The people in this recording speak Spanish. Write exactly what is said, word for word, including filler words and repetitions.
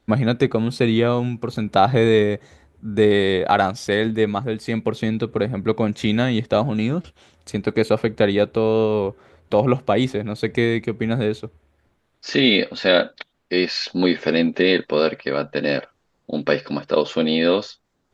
Imagínate cómo sería un porcentaje de, de arancel de más del cien por ciento, por ejemplo, con China y Estados Unidos. Siento que eso afectaría a todo, todos los países. No sé qué, qué opinas de eso. Sí, o sea, es muy diferente el poder que va a tener un país como Estados Unidos